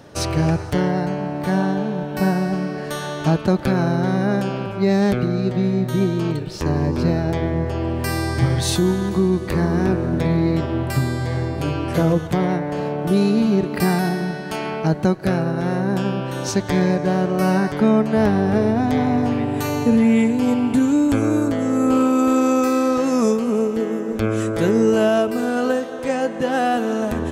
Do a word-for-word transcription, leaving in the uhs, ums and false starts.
Kata-kata ataukah hanya di bibir saja, bersungguhkan rindu yang engkau pamirkan, ataukah sekedar lakonan rindu telah melekat dalam